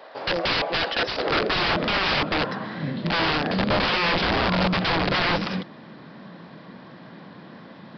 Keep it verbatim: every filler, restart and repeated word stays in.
not just but uh,